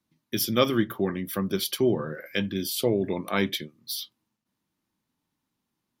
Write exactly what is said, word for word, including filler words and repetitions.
is another recording from this tour and is sold on iTunes.